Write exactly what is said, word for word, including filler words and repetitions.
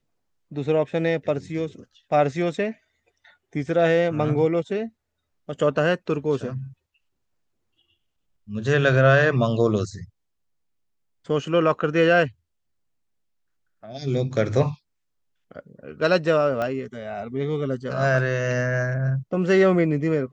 दूसरा ऑप्शन है पर्सियों सोच। पारसियों से। तीसरा है हाँ। मंगोलों से। और चौथा है तुर्कों से। अच्छा, मुझे लग रहा है मंगोलों से। सोच लो, लॉक कर दिया जाए। हाँ, लोग कर दो। गलत जवाब है भाई, ये तो यार बिल्कुल गलत जवाब है। अरे, तुमसे ये उम्मीद नहीं थी मेरे को।